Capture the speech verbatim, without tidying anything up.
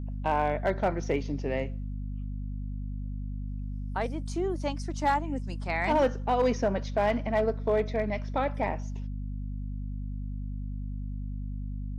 our, our conversation today. I did too. Thanks for chatting with me, Karen. Oh, it's always so much fun, and I look forward to our next podcast.